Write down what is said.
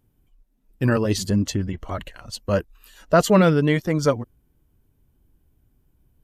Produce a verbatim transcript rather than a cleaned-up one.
interlaced into the podcast. But that's one of the new things that we're